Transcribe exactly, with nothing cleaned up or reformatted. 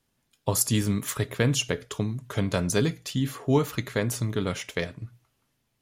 Aus diesem Frequenzspektrum können dann selektiv hohe Frequenzen gelöscht werden.